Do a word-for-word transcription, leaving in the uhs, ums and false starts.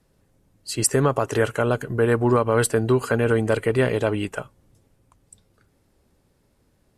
Sistema patriarkalak bere burua babesten du genero indarkeria erabilita.